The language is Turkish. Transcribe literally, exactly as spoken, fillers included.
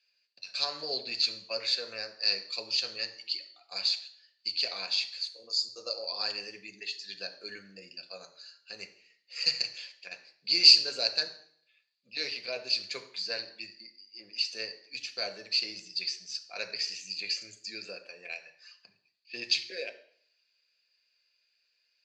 Kanlı olduğu için barışamayan, e, kavuşamayan iki aşk, iki aşık. Sonrasında da o aileleri birleştirirler ölümleriyle falan. Hani yani girişinde zaten diyor ki kardeşim çok güzel bir işte üç perdelik şey izleyeceksiniz. Arabesk izleyeceksiniz diyor zaten yani. Şey çıkıyor ya.